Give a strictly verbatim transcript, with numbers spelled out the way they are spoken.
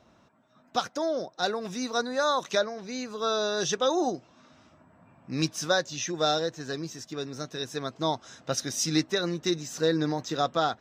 Partons, allons vivre à New York, allons vivre euh, je sais pas où. Mitzvah Tishuv Haaretz, les amis, c'est ce qui va nous intéresser maintenant, parce que si l'éternité d'Israël ne mentira pas,